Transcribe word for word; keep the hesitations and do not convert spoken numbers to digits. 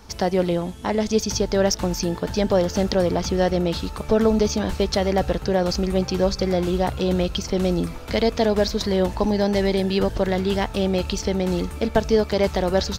Estadio León, a las diecisiete horas con cinco, tiempo del centro de la Ciudad de México, por la undécima fecha de la Apertura dos mil veintidós de la Liga E M X Femenil. Querétaro versus León, cómo y dónde ver en vivo por la Liga E M X Femenil. El partido Querétaro versus